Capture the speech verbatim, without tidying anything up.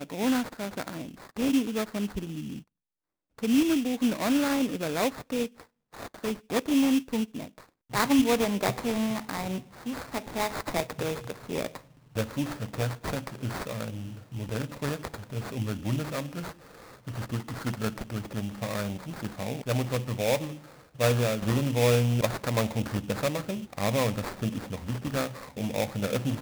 Madronastraße eins, gegenüber von Pellini. Termine buchen online über laufsteg-göttingen punkt net. Warum wurde in Göttingen ein Fußverkehrscheck durchgeführt? Der Fußverkehrscheck ist ein Modellprojekt des Umweltbundesamtes, das durchgeführt wird durch den Verein Fuß e V. Wir haben uns dort beworben, weil wir sehen wollen, was kann man konkret besser machen, aber, und das finde ich noch wichtiger, um auch in der Öffentlichkeit